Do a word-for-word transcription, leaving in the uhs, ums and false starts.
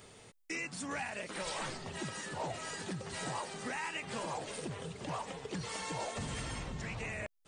It's radical. Radical. Drink it.